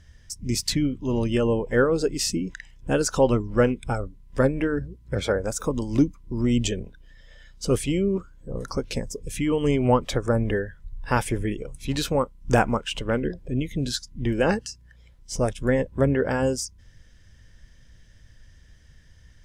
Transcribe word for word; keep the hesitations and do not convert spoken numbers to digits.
these two little yellow arrows that you see, that is called a, ren a render, or sorry, that's called the loop region. So if you, or click cancel, if you only want to render half your video, if you just want that much to render, then you can just do that, select render as,